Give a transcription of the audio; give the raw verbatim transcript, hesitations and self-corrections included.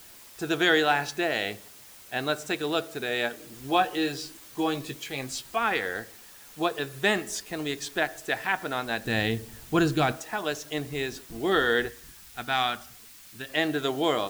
to the very last day. And let's take a look today at what is going to transpire. What events can we expect to happen on that day? What does God tell us in his word about the end of the world?